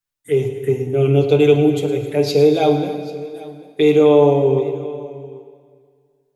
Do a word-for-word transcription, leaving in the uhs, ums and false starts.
Este, no, no tolero mucho la distancia del aula, pero